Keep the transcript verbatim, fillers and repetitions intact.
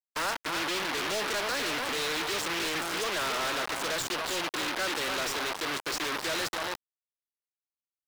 también demócrata, entre ellos menciona a la que fuera su contrincante en las elecciones presidenciales